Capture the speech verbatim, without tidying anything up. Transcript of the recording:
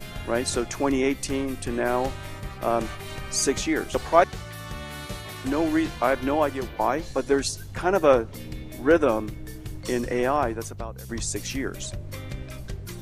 right? So twenty eighteen to now, um, six years. The project, no re I have no idea why, but there's kind of a rhythm in A I that's about every six years.